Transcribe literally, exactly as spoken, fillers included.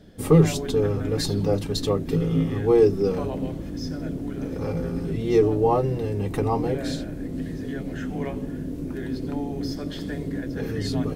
First uh, lesson that we start uh, with uh, uh, year one in economics is